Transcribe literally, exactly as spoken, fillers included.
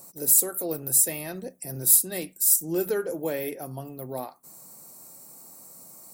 the circle in the sand, and the snake slithered away among the rocks.